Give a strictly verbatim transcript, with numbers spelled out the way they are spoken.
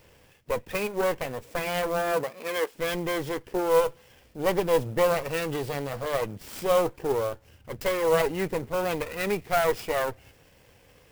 The paintwork on the firewall, the inner fenders are cool. Look at those billet hinges on the hood. So cool. I'll tell you what, you can pull into any car show